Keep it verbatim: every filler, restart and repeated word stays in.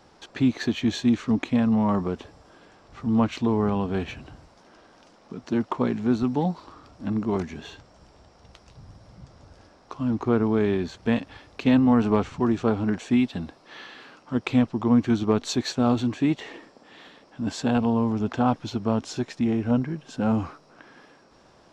peaks that you see from Canmore, but from much lower elevation. But they're quite visible and gorgeous. Climb quite a ways. Canmore is about forty-five hundred feet, and our camp we're going to is about six thousand feet, and the saddle over the top is about sixty-eight hundred, so